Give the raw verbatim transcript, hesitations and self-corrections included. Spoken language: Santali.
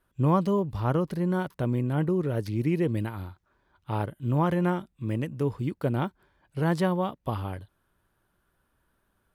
ᱱᱚᱣᱟ ᱫᱚ ᱵᱷᱟᱨᱚᱛ ᱨᱮᱱᱟᱜ ᱛᱟᱢᱤᱞᱱᱟᱲᱩ ᱨᱟᱡᱽᱜᱤᱨᱤ ᱨᱮ ᱢᱮᱱᱟᱜᱼᱟ ᱟᱨ ᱱᱚᱣᱟ ᱨᱮᱱᱟᱜ ᱢᱮᱱᱮᱫ ᱫᱚ ᱦᱩᱭᱩᱜ ᱠᱟᱱᱟ ᱨᱟᱡᱟᱣᱟᱜ ᱯᱟᱦᱟᱲ ᱾